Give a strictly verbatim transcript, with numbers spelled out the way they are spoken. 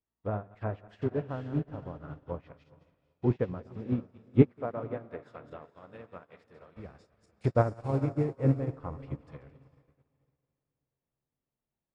و کشف شده هم می‌توانند باشند. هوش مصنوعی یک فرایند خلاقانه و اختراعی است که بر پایه علم کامپیوتر